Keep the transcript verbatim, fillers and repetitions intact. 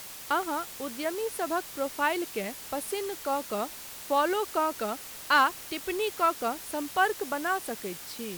अहाँ उद्यमीसभक प्रोफाइलकेँ पसिन्न कऽ कऽ, फॉलो कऽ कऽ आ टिप्पणी कऽ कऽ सम्पर्क बना सकैत छी।